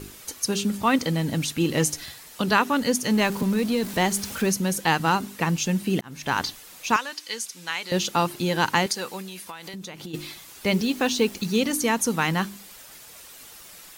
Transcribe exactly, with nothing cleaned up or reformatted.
zwischen FreundInnen im Spiel ist. Und davon ist in der Komödie Best Christmas Ever ganz schön viel am Start. Charlotte ist neidisch auf ihre alte Uni-Freundin Jackie, denn die verschickt jedes Jahr zu Weihnachten